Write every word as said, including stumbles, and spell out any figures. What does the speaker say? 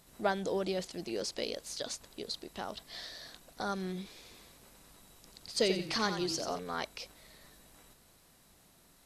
run the audio through the U S B. It's just U S B powered. Um, so, so you, you can't, can't use it on like